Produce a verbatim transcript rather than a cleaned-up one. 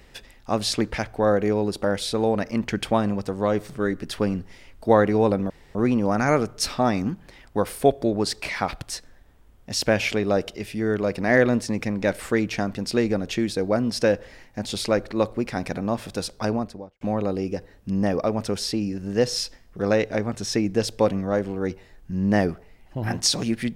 Obviously, Pep Guardiola's Barcelona intertwining with the rivalry between Guardiola and Mourinho, and at a time where football was capped, especially like if you're like in Ireland and you can get free Champions League on a Tuesday, Wednesday, and it's just like, look, we can't get enough of this. I want to watch more La Liga now. I want to see this relate. I want to see this budding rivalry now. Mm-hmm. And so you